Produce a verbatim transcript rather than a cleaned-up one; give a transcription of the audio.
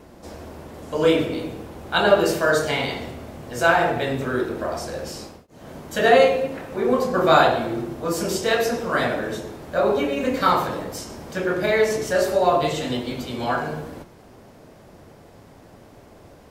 Believe me, I know this firsthand, as I have been through the process. Today, we want to provide you with some steps and parameters that will give you the confidence to prepare a successful audition at U T Martin